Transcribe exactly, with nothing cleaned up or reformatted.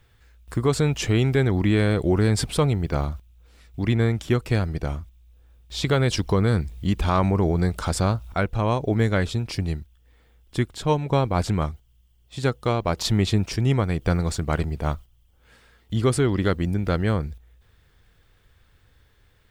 그것은 죄인된 우리의 오랜 습성입니다. 우리는 기억해야 합니다. 시간의 주권은 이 다음으로 오는 가사 알파와 오메가이신 주님, 즉 처음과 마지막, 시작과 마침이신 주님 안에 있다는 것을 말입니다. 이것을 우리가 믿는다면